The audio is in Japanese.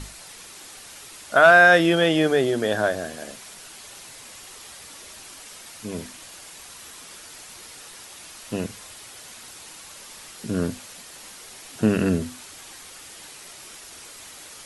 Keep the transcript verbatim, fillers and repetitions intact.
ああ、有名、有名、有名。はいはいはい。うん。うん。うん。うんうん。